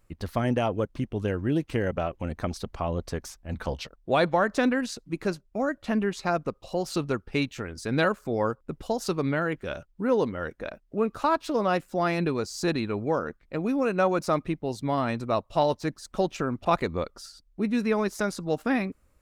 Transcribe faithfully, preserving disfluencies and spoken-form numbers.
to find out what people there really care about when it comes to politics and culture. Why bartenders? Because bartenders have the pulse of their patrons and therefore the pulse of America, real America. When Kochel and I fly into a city to work and we want to know what's on people's minds about politics, culture, and pocketbooks, we do the only sensible thing.